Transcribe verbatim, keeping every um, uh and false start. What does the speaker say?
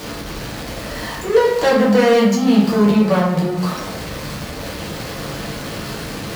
Ну тогда иди и кури бамбук.